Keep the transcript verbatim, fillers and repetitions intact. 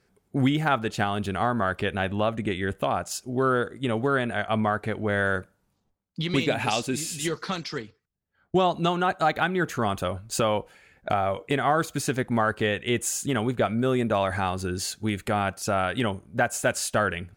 We have the challenge in our market, and I'd love to get your thoughts. We're, you know, we're in a, a market where you mean we've got houses. Your country? Well, no, not like I'm near Toronto. So uh, in our specific market, it's, you know, we've got million dollar houses. We've got, uh, you know, that's that's starting.